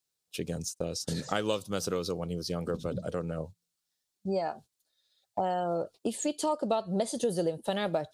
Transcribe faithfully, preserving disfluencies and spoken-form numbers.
against us. And I loved Mesut Ozil when he was younger, but I don't know. Yeah. Uh, if we talk about Mesut Ozil in Fenerbahce,